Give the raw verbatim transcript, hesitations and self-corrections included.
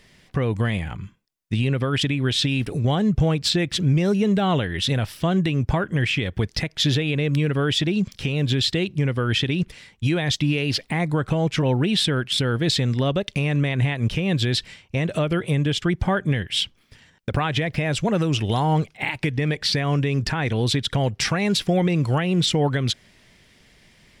program. The university received one point six million dollars in a funding partnership with Texas A and M University, Kansas State University, U S D A's Agricultural Research Service in Lubbock and Manhattan, Kansas, and other industry partners. The project has one of those long academic-sounding titles. It's called Transforming Grain Sorghum's